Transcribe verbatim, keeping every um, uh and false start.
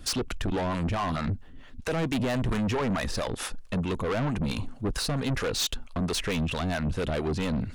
slipped to Long John, that I began to enjoy myself and look around me with some interest on the strange land that I was in.